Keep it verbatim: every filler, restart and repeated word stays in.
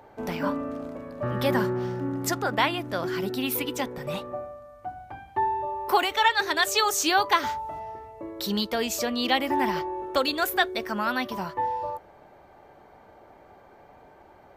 だよ。けどちょっとダイエットを張り切りすぎちゃったね。これからの話をしようか。君と一緒にいられるなら鳥の巣だって構わないけど、